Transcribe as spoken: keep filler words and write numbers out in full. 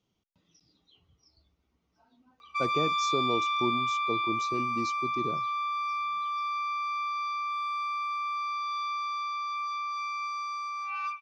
Aquests són els punts que el Consell discutirà.